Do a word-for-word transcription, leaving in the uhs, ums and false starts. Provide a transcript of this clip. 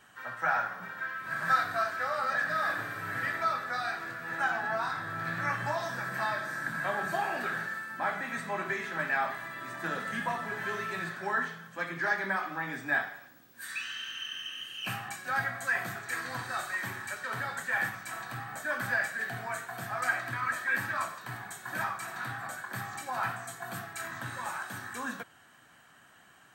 I'm proud of you. Come on, Cuz, go on, let's go. Keep up, Cuz. You're not a rock. You're a boulder, Cuz. I'm a boulder. My biggest motivation right now is to keep up with Billy in his Porsche so I can drag him out and wring his neck. Sergeant Blake, let's get warmed up, baby. Let's go jumper jacks. Jump jacks, baby boy. All right, now we're just gonna jump. Jump. Squats. Squats. Billy's